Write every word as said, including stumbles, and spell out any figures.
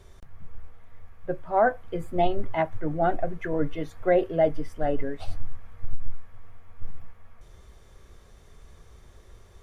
The park is named after one of Georgia's great legislators.